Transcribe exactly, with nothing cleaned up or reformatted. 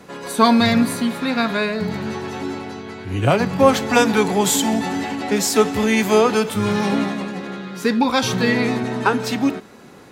sans même siffler un verre. Il a les poches pleines de gros sous et se prive de tout. C'est pour acheter un petit bout de